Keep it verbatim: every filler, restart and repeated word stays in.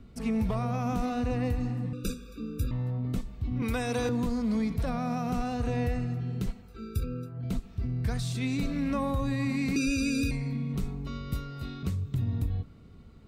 Schimbare, mereu în uitare, ca și noi.